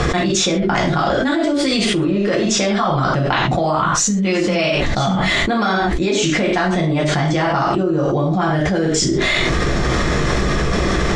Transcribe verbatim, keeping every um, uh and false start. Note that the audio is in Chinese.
那一千版好了，那它就是属于一个一千号码的版画，是对不对？呃，那么也许可以当成你的传家宝，又有文化的特质。